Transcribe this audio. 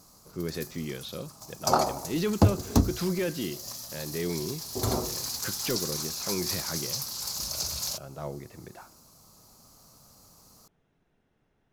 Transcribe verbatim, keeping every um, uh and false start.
그것에 뒤이어서 나오게 됩니다. 이제부터 그 두 가지 내용이 극적으로 이제 상세하게 나오게 됩니다.